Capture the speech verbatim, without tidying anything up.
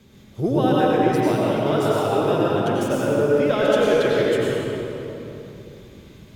હું આ નગરી સ્વાદમાં સ્વાદોના નાજુક સંતુલનથી આશ્ચર્યચકિત છું.